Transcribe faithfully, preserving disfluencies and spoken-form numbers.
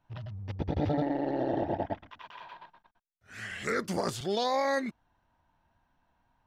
It was long